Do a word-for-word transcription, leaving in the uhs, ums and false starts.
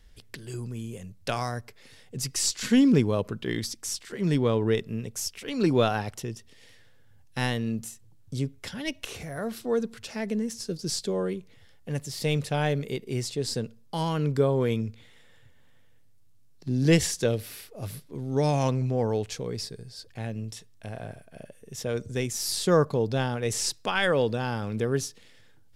gloomy and dark. It's extremely well produced, extremely well written, extremely well acted. And you kind of care for the protagonists of the story. And at the same time, it is just an ongoing list of, of wrong moral choices. And uh, so they circle down, they spiral down. There is